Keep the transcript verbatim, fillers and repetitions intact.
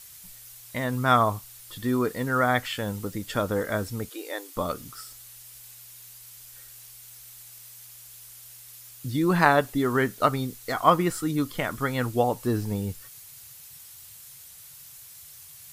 and Mal to do with interaction with each other as Mickey and Bugs. You had the original. I mean, obviously you can't bring in Walt Disney